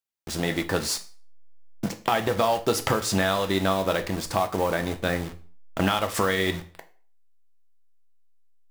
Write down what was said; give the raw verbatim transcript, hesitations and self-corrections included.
to me because I developed this personality now that I can just talk about anything. I'm not afraid.